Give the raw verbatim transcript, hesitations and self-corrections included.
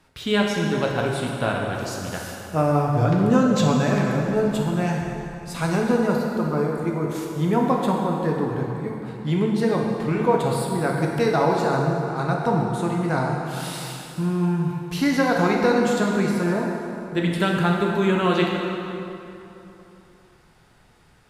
피해 학생들과 다를 수 있다고 밝혔습니다. 아, 몇 년 전에, 몇 년 전에, 사 년 전이었던가요? 그리고 이명박 정권 때도 그랬고요. 이 문제가 불거졌습니다. 그때 나오지 않, 않았던 목소리입니다. 음, 피해자가 더 있다는 주장도 있어요. 네, 민주당 강동구 의원은 어제